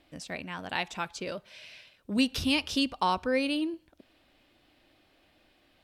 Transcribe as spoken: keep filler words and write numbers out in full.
this right now that I've talked to, we can't keep operating